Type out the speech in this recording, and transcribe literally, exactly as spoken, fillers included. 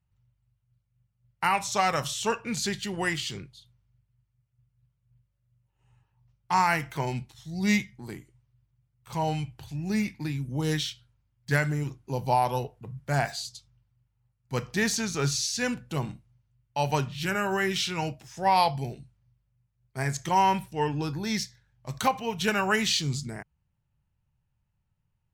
outside of certain situations, I completely, completely wish Demi Lovato the best. But this is a symptom of a generational problem. And it's gone for at least a couple of generations now.